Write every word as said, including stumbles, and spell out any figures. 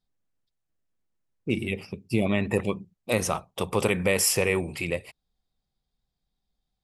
Sì, effettivamente, po- esatto, potrebbe essere utile.